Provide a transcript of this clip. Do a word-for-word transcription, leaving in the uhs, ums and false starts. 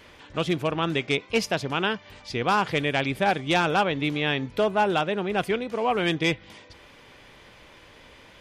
Nos informan de que esta semana se va a generalizar ya la vendimia en toda la denominación y probablemente